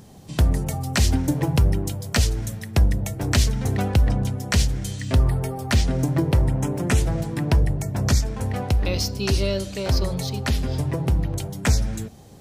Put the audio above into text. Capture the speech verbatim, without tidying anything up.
S T L Quezon City.